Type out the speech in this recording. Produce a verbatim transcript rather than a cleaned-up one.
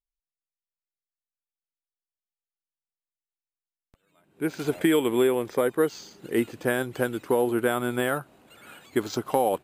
This is a field of Leyland cypress, eight to ten, ten to twelves are down in there. Give us a call.